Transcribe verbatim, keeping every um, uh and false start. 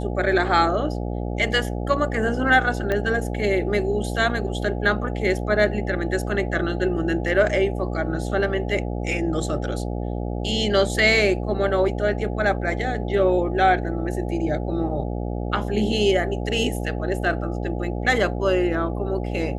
súper relajados. Entonces, como que esas son las razones de las que me gusta, me gusta el plan, porque es para literalmente desconectarnos del mundo entero e enfocarnos solamente en nosotros. Y no sé, como no voy todo el tiempo a la playa, yo la verdad no me sentiría como afligida ni triste por estar tanto tiempo en playa. Podría como que